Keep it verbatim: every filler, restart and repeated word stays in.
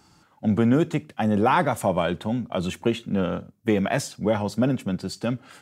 und benötigt eine Lagerverwaltung, also sprich eine W M S, Warehouse Management System,